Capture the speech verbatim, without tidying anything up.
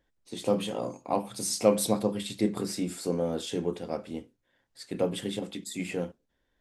Ich glaube ich au- auch, das ist, glaube das macht auch richtig depressiv, so eine Chemotherapie. Das geht, glaube ich, richtig auf die Psyche.